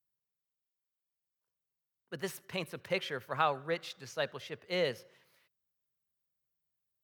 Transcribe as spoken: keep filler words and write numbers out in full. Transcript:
But this paints a picture for how rich discipleship is.